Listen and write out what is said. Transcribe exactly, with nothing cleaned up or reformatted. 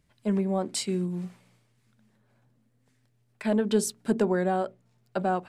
and we want to kind of just put the word out about